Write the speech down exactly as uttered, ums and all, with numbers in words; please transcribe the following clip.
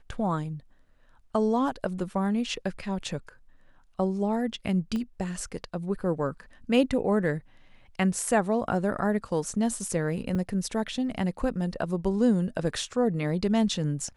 twine, a lot of the varnish of caoutchouc, a large and deep basket of wickerwork made to order, and several other articles necessary in the construction and equipment of a balloon of extraordinary dimensions.